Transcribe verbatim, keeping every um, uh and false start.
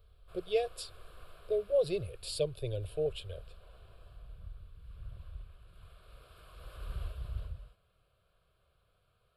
But yet, there was in it something unfortunate.